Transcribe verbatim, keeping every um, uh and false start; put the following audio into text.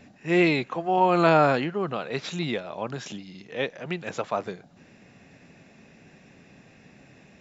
Hey, come on lah. You know not? Actually, ah, honestly, I, I mean, as a father,